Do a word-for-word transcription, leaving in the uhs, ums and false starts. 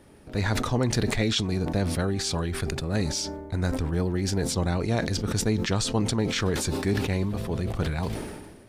They have commented occasionally that they're very sorry for the delays, and that the real reason it's not out yet is because they just want to make sure it's a good game before they put it out.